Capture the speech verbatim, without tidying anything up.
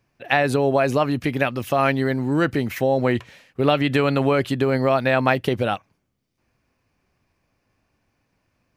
As always, love you picking up the phone. You're in ripping form. We we love you doing the work you're doing right now, mate. Keep it up.